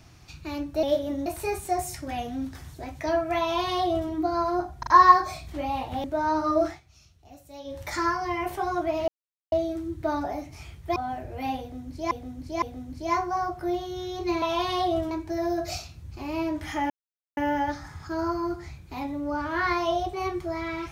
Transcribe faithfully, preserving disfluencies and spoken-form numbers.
And this is a swing like a rainbow, oh, rainbow. It's a colorful rainbow. It's orange, yellow, green, and blue, and purple, and white, and black.